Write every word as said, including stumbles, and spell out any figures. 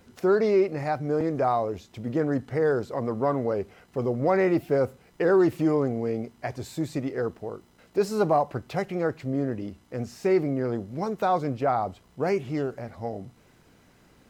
thirty-eight point five million dollars to begin repairs on the runway for the one eighty-fifth Air Refueling Wing at the Sioux City Airport. This is about protecting our community and saving nearly one thousand jobs right here at home.